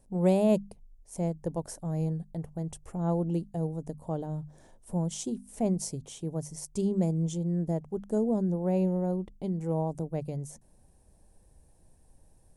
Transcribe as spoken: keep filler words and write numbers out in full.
"Reg," said the box iron, and went proudly over the collar, for she fancied she was a steam engine that would go on the railroad and draw the wagons.